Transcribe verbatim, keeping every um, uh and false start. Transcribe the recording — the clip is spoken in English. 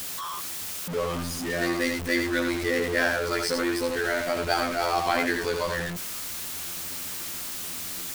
Was, yeah, they, they really did, yeah, it was like somebody was looking around and found a diamond uh, binder clip on there.